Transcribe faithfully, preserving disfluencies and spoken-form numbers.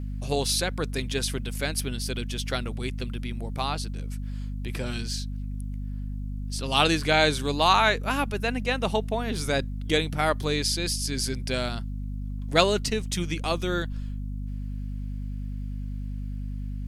a whole separate thing just for defensemen instead of just trying to weight them to be more positive. Because a lot of these guys rely... Ah, but then again, the whole point is that getting power play assists isn't uh, relative to the other